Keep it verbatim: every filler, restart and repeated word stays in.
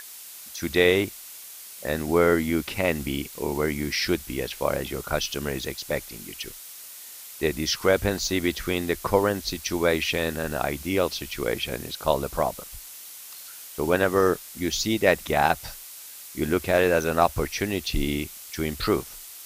today and where you can be or where you should be as far as your customer is expecting you to. The discrepancy between the current situation and the ideal situation is called a problem. So whenever you see that gap, you look at it as an opportunity to improve.